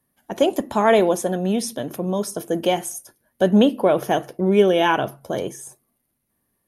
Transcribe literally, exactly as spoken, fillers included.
I think the party was an amusement for most of the guests, but Micro felt really out of place.